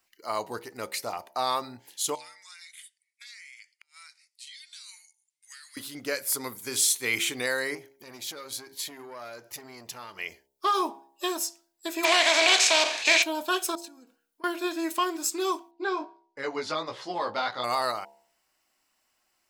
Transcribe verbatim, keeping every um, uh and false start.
uh, work at Nook Stop. Um, so I'm like, hey, uh, do you know where we can get some of this stationery? And he shows it to uh, Timmy and Tommy. Oh, yes. If you work at the Nook Stop, you should have access to it. Where did you find this note? No. It was on the floor back on our... Uh,